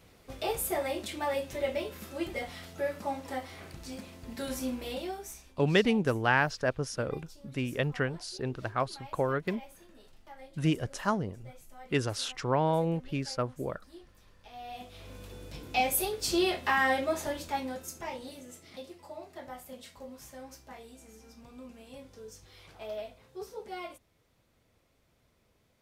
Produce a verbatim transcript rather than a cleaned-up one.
Excelente, uma leitura bem fluida por conta de, dos e-mails. Omitting the last episode, the entrance into the House of Corrigan, The Italian is a strong piece of work. É, é sentir a emoção de estar em outros países. Ele conta bastante como são os países, os monumentos, é, os lugares.